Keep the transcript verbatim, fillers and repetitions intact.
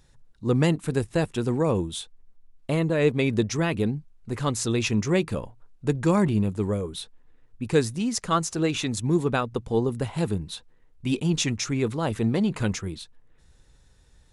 Lament for the theft of the rose. And I have made the dragon, the constellation Draco, the guardian of the rose, because these constellations move about the pole of the heavens, the ancient tree of life in many countries.